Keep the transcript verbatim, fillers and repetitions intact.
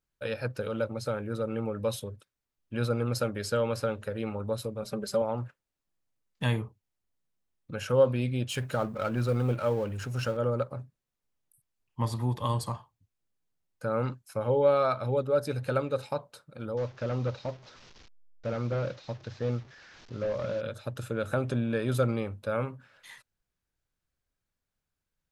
اي حته يقول لك مثلا اليوزر نيم والباسورد، اليوزر نيم مثلا بيساوي مثلا كريم، والباسورد مثلا بيساوي عمرو. ايوه. مش هو بيجي يتشيك على على اليوزر نيم الاول يشوفه شغال ولا لا؟ مظبوط، اه صح. تمام. فهو هو دلوقتي الكلام ده اتحط، اللي هو الكلام ده اتحط، الكلام ده اتحط فين؟ اللي هو آه، اتحط في خانه اليوزر نيم. تمام.